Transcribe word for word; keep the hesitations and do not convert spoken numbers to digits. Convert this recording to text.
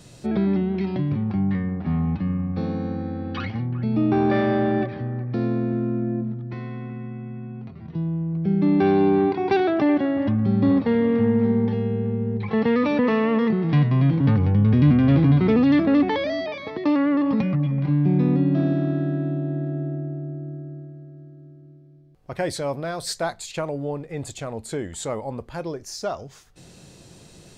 Okay, so I've now stacked channel one into channel two. So on the pedal itself,